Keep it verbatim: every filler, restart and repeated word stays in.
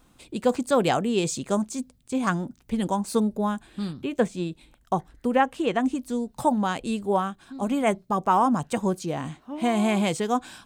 伊搁去做料理的是讲，即即项譬如讲笋干，嗯，你就是哦，除了去会当去煮控嘛以外，哦，你来包包啊嘛足好食，嘿嘿嘿，所以讲